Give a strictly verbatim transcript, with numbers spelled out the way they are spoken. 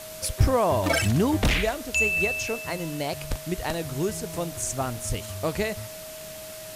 Pro. Noob, wir haben tatsächlich jetzt schon eine N A C mit einer Größe von zwanzig. Okay?